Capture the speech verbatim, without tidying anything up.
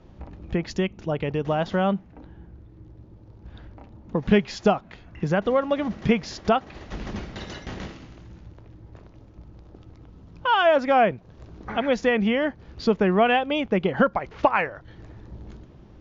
Pig sticked like I did last round. Or pig stuck. Is that the word I'm looking for? Pig stuck? Hi, how's it going? I'm gonna stand here, so if they run at me, they get hurt by fire.